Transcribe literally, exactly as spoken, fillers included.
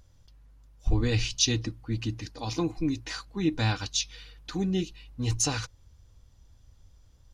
Хувиа хичээдэггүй гэдэгт олон хүн итгэхгүй байгаа ч түүнийг няцаах